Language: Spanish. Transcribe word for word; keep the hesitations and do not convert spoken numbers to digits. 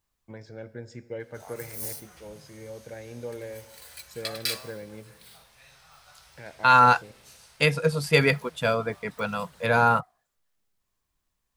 mencioné al principio, hay factores genéticos y de otra índole se deben de prevenir. Ah, eso, eso sí había escuchado de que, bueno, era